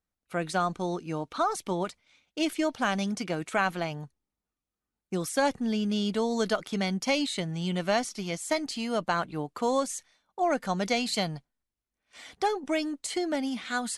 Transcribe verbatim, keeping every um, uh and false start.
For example, your passport if you're planning to go travelling. You'll certainly need all the documentation the university has sent you about your course or accommodation. Don't bring too many household